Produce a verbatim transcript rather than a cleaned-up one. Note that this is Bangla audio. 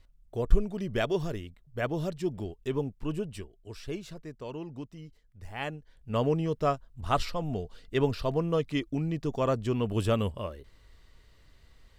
গঠনগুলি ব্যবহারিক, ব্যবহারযোগ্য এবং প্রযোজ্য ও সেই সাথে তরল গতি, ধ্যান, নমনীয়তা, ভারসাম্য এবং সমন্বয়কে উন্নীত করার জন্য বোঝানো হয়।